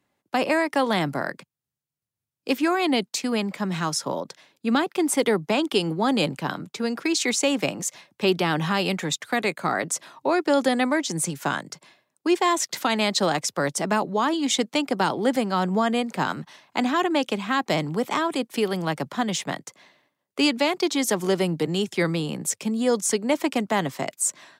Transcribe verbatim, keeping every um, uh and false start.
by Erica Lamberg. If you're in a two-income household, you might consider banking one income to increase your savings, pay down high-interest credit cards, or build an emergency fund. We've asked financial experts about why you should think about living on one income and how to make it happen without it feeling like a punishment. The advantages of living beneath your means can yield significant benefits,